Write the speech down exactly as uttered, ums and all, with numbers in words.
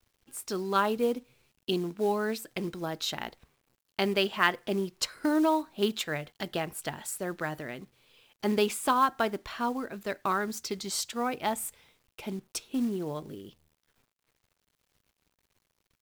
delighted in wars and bloodshed, and they had an eternal hatred against us, their brethren, and they sought by the power of their arms to destroy us continually.